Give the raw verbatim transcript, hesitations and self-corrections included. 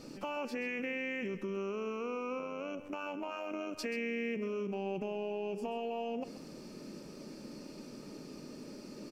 走りゆく回るチームもどうぞ。